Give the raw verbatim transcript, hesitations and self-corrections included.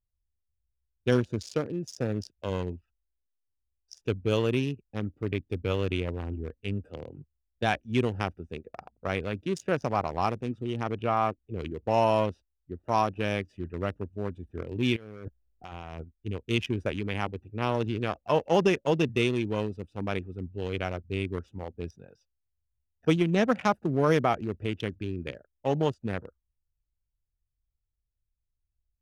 There's a certain sense of stability and predictability around your income that you don't have to think about, right? Like you stress about a lot of things when you have a job, you know, your boss, your projects, your direct reports if you're a leader, uh, you know, issues that you may have with technology, you know, all, all the all the daily woes of somebody who's employed at a big or small business. But you never have to worry about your paycheck being there. Almost never.